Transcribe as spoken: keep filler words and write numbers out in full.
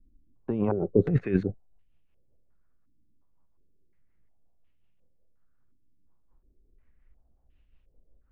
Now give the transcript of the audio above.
Sim, ah, com certeza.